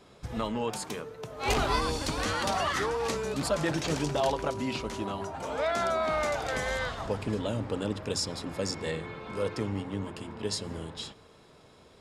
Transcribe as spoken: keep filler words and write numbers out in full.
Não, no outro esquerdo. Não sabia que eu tinha vindo dar aula pra bicho aqui, não. Pô, aquilo lá é uma panela de pressão, você não faz ideia. Agora tem um menino aqui impressionante.